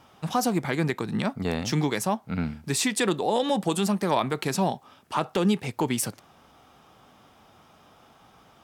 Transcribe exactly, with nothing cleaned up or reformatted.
화석이 발견됐거든요. 예. 중국에서. 음. 근데 실제로 너무 보존 상태가 완벽해서 봤더니 배꼽이 있었다.